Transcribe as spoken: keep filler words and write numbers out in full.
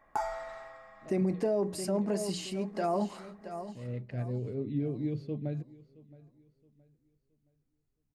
Tem muita opção pra assistir e tal. É, cara, eu, eu, eu, eu sou mais